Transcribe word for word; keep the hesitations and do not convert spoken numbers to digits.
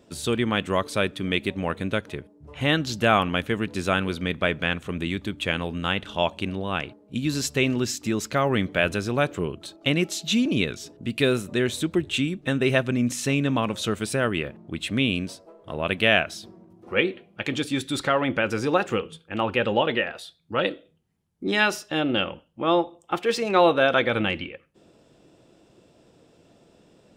sodium hydroxide to make it more conductive. Hands down, my favorite design was made by Ben from the YouTube channel Nighthawk in Light. He uses stainless steel scouring pads as electrodes. And it's genius, because they're super cheap and they have an insane amount of surface area, which means a lot of gas. Great, I can just use two scouring pads as electrodes, and I'll get a lot of gas, right? Yes and no. Well, after seeing all of that, I got an idea.